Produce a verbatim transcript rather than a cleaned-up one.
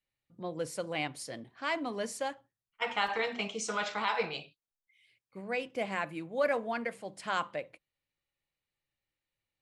Melissa Lampson. Hi, Melissa. Hi, Catherine. Thank you so much for having me. Great to have you. What a wonderful topic.